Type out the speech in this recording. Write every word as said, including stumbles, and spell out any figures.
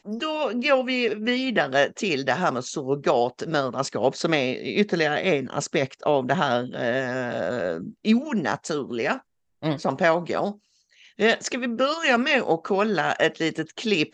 Då går vi vidare till det här med surrogatmödraskap som är ytterligare en aspekt av det här eh, onaturliga mm. som pågår. Eh, ska vi börja med att kolla ett litet klipp